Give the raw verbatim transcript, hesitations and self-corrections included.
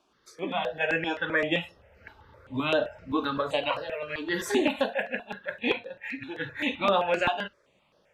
Gue gak, gak ada niatan main jazz. Gue gue gampang sadarnya kalau main jazz. Gue gak mau sadar.